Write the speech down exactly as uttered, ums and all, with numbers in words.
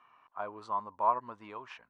I was on the bottom of the ocean.